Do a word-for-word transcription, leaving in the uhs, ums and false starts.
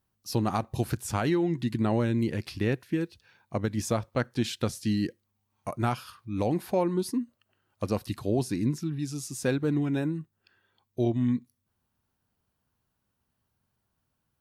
so eine Art Prophezeiung, die genauer nie erklärt wird, aber die sagt praktisch, dass die nach Longfall müssen, also auf die große Insel, wie sie es selber nur nennen, um